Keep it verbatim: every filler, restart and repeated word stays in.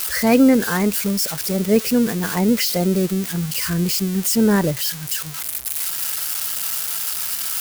prägenden Einfluss auf die Entwicklung einer eigenständigen amerikanischen Nationalliteratur.